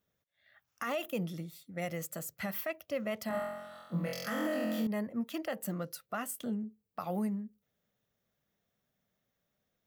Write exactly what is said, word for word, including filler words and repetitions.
Eigentlich wäre es das perfekte Wetter, um mit anderen Kindern im Kinderzimmer zu basteln, bauen